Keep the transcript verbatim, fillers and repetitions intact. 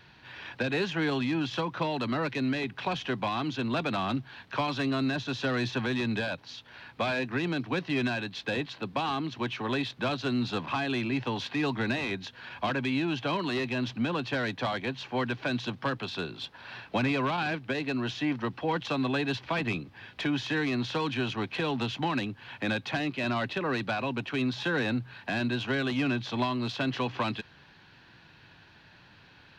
that Israel used so-called American-made cluster bombs in Lebanon, causing unnecessary civilian deaths. By agreement with the United States, the bombs, which released dozens of highly lethal steel grenades, are to be used only against military targets for defensive purposes. When he arrived, Begin received reports on the latest fighting. Two Syrian soldiers were killed this morning in a tank and artillery battle between Syrian and Israeli units along the Central Front.